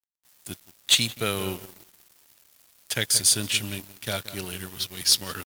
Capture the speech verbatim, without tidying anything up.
the cheapo Texas Instrument calculator was way smarter